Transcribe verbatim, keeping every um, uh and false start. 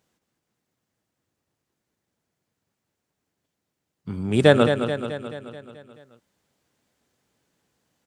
Mira, no,